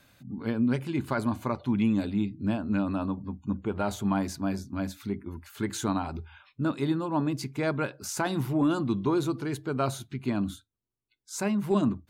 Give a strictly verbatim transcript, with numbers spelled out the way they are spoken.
é, não é que ele faz uma fraturinha ali, né, no, no, no pedaço mais, mais, mais flexionado. Não, ele normalmente quebra, saem voando dois ou três pedaços pequenos. Saem voando,